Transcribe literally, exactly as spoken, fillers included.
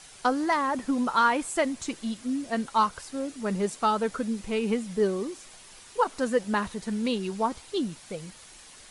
A lad whom I sent to Eton and Oxford when his father couldn't pay his bills. What does it matter to me what he thinks?